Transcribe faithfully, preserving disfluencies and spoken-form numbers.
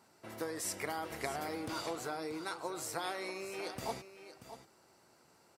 To je zkrátka raj, naozaj, naozaj.